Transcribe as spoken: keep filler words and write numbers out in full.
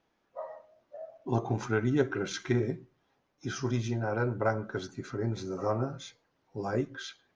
La confraria cresqué i s'originaren branques diferents de dones, laics